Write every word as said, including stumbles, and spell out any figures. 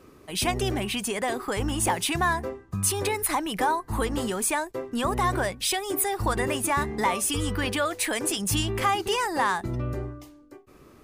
山地美食节的回民小吃吗？清真彩米糕、回民油香、牛打滚，生意最火的那家来兴义贵州纯景区开店了。